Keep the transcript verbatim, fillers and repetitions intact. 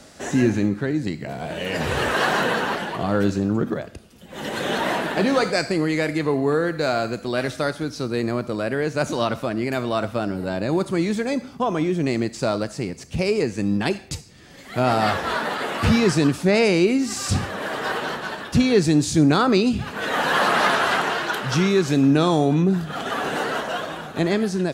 C is in crazy guy. R is in regret. I do like that thing where you got to give a word uh, that the letter starts with so they know what the letter is. That's a lot of fun. You can have a lot of fun with that. And what's my username? Oh, my username, it's, uh, let's see, it's K as in night, uh, P as in phase, T as in tsunami, G as in gnome, and M as in that